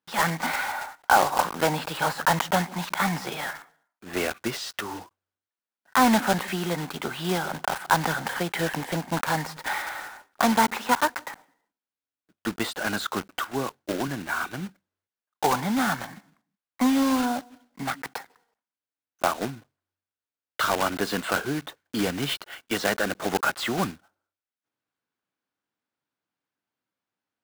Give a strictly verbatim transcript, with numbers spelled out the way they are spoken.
Jan, auch wenn ich dich aus Anstand nicht ansehe. Wer bist du? Eine von vielen, die du hier und auf anderen Friedhöfen finden kannst. Ein weiblicher Akt. Du bist eine Skulptur ohne Namen? Ohne Namen. Nur nackt. Warum? Trauernde sind verhüllt, ihr nicht. Ihr seid eine Provokation.